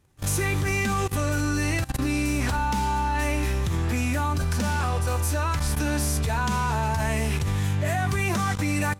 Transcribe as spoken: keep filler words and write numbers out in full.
Take me over, lift me high, beyond the clouds I'll touch the sky. Every heartbeat I